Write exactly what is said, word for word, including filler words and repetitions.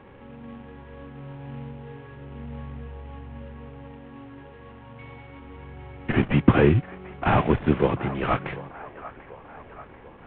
Je suis prêt à recevoir des miracles.